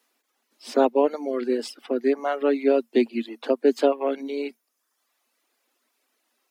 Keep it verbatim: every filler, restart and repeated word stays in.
زبان مورد استفاده من را یاد بگیرید تا بتوانید